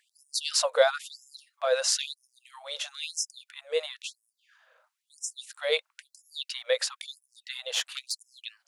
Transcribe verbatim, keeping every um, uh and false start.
also gratified by the sight of the Norwegian landscape in miniature. Its great P T makes up the Danish Kingston